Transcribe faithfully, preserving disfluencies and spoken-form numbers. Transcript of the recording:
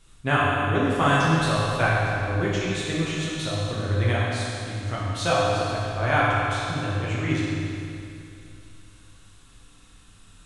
Now, Willie finds in himself the faculty by which he distinguishes himself from everything else, even from himself as affected by objects, and then there's reason.